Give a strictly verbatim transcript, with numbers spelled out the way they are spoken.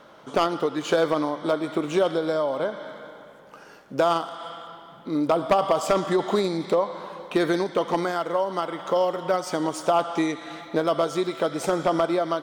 Tanto dicevano la liturgia delle ore, da, dal Papa San Pio V, che è venuto con me a Roma, ricorda, siamo stati nella Basilica di Santa Maria Maggiore,